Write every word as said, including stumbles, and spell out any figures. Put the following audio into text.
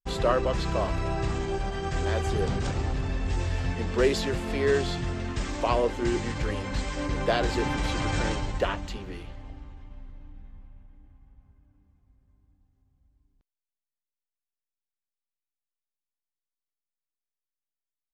Starbucks coffee. That's it. Embrace your fears, follow through with your dreams. That is it from Super Training dot T V.